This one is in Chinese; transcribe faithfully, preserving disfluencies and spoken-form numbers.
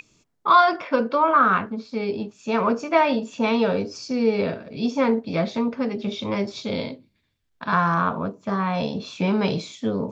哦，可多啦，就是以前我记得以前有一次印象比较深刻的就是那次啊、我在学美术。